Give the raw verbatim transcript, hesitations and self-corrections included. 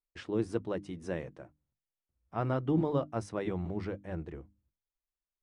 пришлось заплатить за это. Она думала о своем муже Эндрю.